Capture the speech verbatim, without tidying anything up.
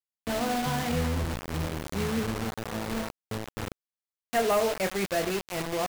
Hello everybody and welcome